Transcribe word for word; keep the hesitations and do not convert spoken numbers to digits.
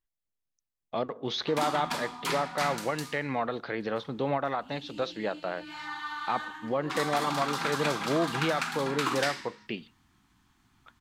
और उसके बाद आप एक्टिवा का वन टेन मॉडल खरीद रहे हो, उसमें दो मॉडल आते हैं, एक सौ दस भी आता है। आप वन टेन वाला मॉडल खरीद रहे हो, वो भी आपको एवरेज दे रहा है फोर्टी।